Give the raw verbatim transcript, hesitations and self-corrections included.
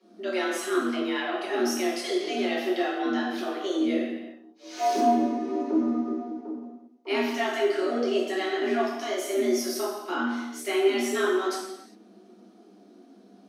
Erdogans handlingar och önskar tydligare fördömanden från E U. Efter att en kund hittade en råtta i sin misosoppa stänger snabbmat